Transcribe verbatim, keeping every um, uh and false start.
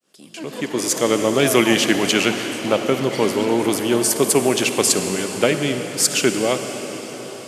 Środki pozyskane dla najzdolniejszej młodzieży na pewno pozwolą rozwijać to, co młodzież pasjonuje. Dajmy im skrzydła,